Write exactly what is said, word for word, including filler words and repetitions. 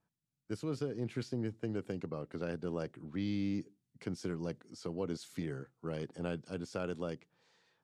This was an interesting thing to think about because I had to like reconsider like, so what is fear, right? And I, I decided like,